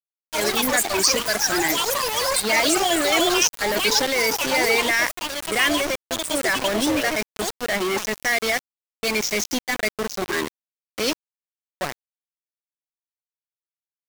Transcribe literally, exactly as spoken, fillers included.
que brinda con su personal. Y ahí volvemos a lo que yo le decía de las grandes estructuras o lindas estructuras innecesarias que necesitan recursos humanos. ¿Sí? Bueno.